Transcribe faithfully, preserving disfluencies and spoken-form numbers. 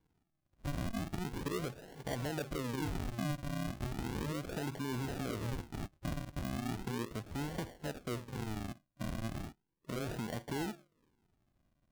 A banda aprendeu sendo que não existe mais